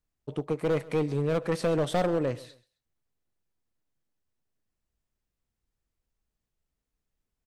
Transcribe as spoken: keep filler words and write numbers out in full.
¿O tú qué crees? ¿Que el dinero crece de los árboles?